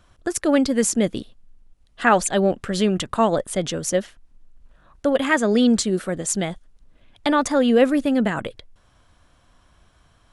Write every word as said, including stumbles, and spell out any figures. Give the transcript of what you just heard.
Let's go into the smithy. House I won't presume to call it, said Joseph, though it has a lean-to for the smith, and I'll tell you everything about it.